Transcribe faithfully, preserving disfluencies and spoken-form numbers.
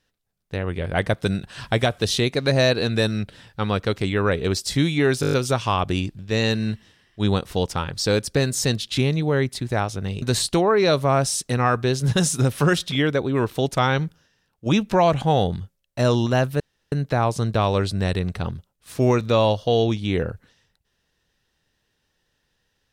There we go. I got the I got the shake of the head, and then I'm like, okay, you're right. It was two years as a hobby. Then we went full time. So it's been since January two thousand eight. The story of us in our business, the first year that we were full time, we brought home eleven thousand dollars net income for the whole year.